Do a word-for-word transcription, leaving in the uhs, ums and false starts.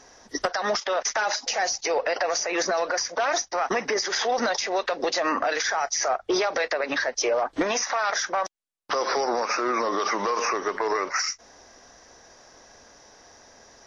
Потому что, став частью этого союзного государства, мы, безусловно, чего-то будем лишаться. И я бы этого не хотела. Ни с фаршем. Та форма союзного государства, которая